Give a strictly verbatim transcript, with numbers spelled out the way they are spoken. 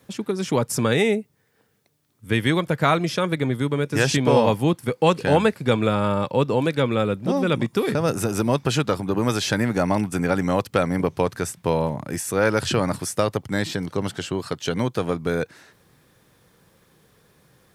משהו כזה שהוא עצמאי, והביאו גם את הקהל משם, וגם הביאו באמת איזושהי מעורבות, ועוד עומק גם עוד עומק גם לדמות ולביטוי. זה מאוד פשוט, אנחנו מדברים על זה שנים, וגם אמרנו את זה נראה לי מאות פעמים בפודקאסט פה. ישראל איכשהו, אנחנו סטארט-אפ ניישן, כל מה שקשור לחדשנות, אבל ב...